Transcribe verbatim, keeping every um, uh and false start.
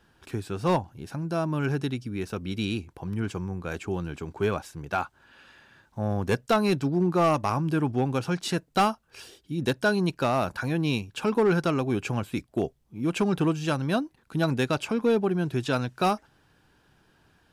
적혀 있어서 이 상담을 해드리기 위해서 미리 법률 전문가의 조언을 좀 구해왔습니다. 어, 내 땅에 누군가 마음대로 무언가를 설치했다? 이 내 땅이니까 당연히 철거를 해달라고 요청할 수 있고, 요청을 들어주지 않으면 그냥 내가 철거해버리면 되지 않을까?